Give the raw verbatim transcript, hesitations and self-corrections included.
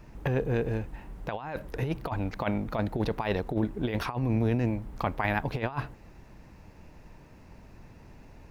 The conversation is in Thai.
เออเออเออแต่ว่าเฮ้ยก่อนก่อนก่อนกูจะไปเดี๋ยวกูเลี้ยงข้าวมึงมื้อนึงก่อนไปนะโอเคป่ะ